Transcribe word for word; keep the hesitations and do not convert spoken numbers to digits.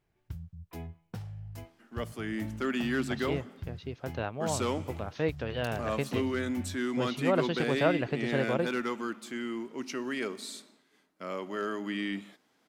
Roughly thirty years ago, así, falta de amor, so, un poco de afecto, ya la uh, gente flew into Montego Bay y la gente and headed over to Ocho Rios, uh, where we